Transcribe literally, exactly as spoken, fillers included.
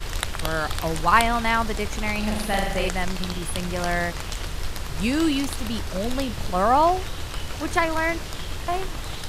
For a while now, the dictionary has said they, them can be singular. You used to be only plural, which I learned today.